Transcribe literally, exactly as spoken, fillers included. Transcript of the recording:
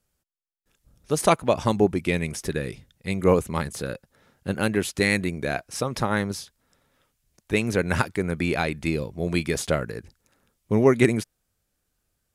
Let's talk about humble beginnings today in growth mindset and understanding that sometimes things are not going to be ideal when we get started. When we're getting